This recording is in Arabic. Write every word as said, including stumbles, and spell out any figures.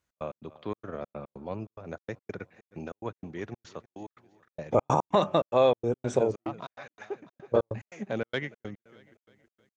آه، دكتور آه، مانجا أنا فاكر إن هو كان بيرمي ساطور تقريبا. اه بيرمي صوت. أنا فاكر كان